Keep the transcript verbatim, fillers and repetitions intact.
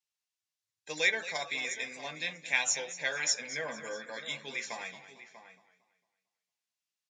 The later copies in London, Kassel, Paris and Nuremberg are equally fine.